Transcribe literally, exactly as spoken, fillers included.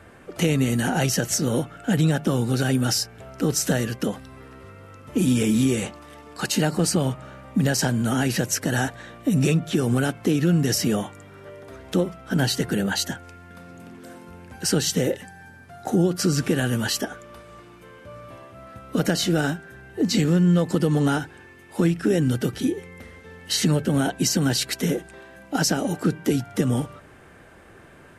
丁寧な挨拶をありがとうございますと伝えると、いえいえ、こちらこそ皆さんの挨拶から元気をもらっているんですよと話してくれました。そしてこう続けられました。私は自分の子供が保育園の時、仕事が忙しくて朝送って行っても